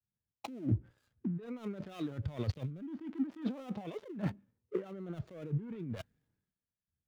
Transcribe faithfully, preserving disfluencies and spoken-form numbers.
Ko. Det namnet har jag aldrig hört talas om. Men du fick ju precis höra talas om det. Ja, men menar före du ringde.